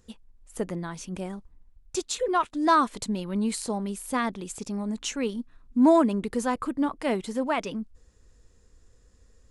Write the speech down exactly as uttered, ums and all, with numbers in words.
said the Nightingale. "Did you not laugh at me when you saw me sadly sitting on the tree, mourning because I could not go to the wedding?"